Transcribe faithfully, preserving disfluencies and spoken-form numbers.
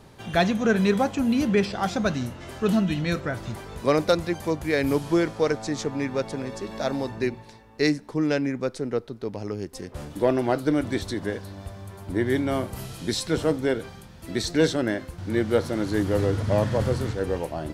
গাজীপুরের নির্বাচন নিয়ে বেশ আশাবাদী প্রধান দুই মেয়র প্রার্থী। গণতান্ত্রিক প্রক্রিয়ায় নব্বইয়ের পরে যেসব নির্বাচন হয়েছে তার মধ্যে এই খুলনা নির্বাচনটা অত্যন্ত ভালো হয়েছে। গণমাধ্যমের দৃষ্টিতে বিভিন্ন বিশ্লেষকদের বিশ্লেষণে নির্বাচনে যেভাবে হওয়ার কথা ছিল সেভাবে হয়নি।